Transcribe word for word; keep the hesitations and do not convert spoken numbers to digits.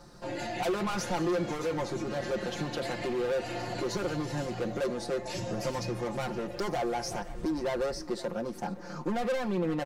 Además, también podremos disfrutar de otras muchas actividades que se organizan y que en Play Music les vamos a informar de todas las actividades que se organizan. Una gran iluminación